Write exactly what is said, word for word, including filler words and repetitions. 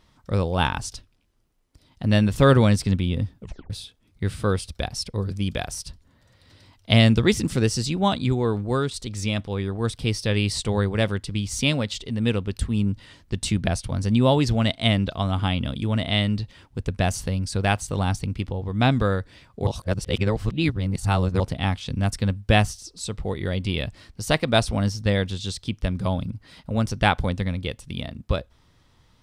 or the last. And then the third one is going to be, of course, your first best or the best. And the reason for this is you want your worst example, your worst case study, story, whatever, to be sandwiched in the middle between the two best ones. And you always want to end on a high note. You want to end with the best thing. So that's the last thing people remember or bring this to action. That's going to best support your idea. The second best one is there to just keep them going. And once at that point, they're going to get to the end. But